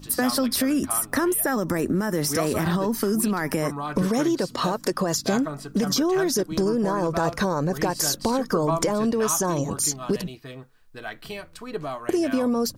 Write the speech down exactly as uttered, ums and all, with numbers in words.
Special like treats. Come yeah. celebrate Mother's Day at Whole Foods Market. Ready to pop the question? The jewelers at Blue Nile dot com have got sparkle down to a science. With anything that I can't tweet about right now. Of your most